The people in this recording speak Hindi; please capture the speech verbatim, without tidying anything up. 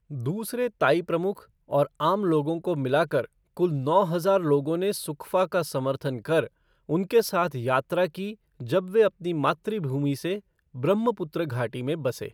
दूसरे ताई प्रमुख और आम लोगों को मिलाकर कुल नौ हजार लोगों ने सुकफा का समर्थन कर उनके साथ यात्रा की जब वे अपनी मातृभूमि से ब्रह्मपुत्र घाटी में बसे।